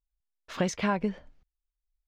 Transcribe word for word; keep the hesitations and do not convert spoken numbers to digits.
Friskhakket.